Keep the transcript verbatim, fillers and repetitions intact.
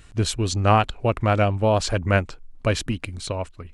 This was not what Madame Voss had meant by speaking softly.